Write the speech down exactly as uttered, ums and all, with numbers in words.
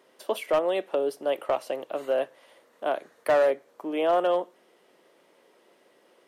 This strongly opposed night crossing of the uh, Garigliano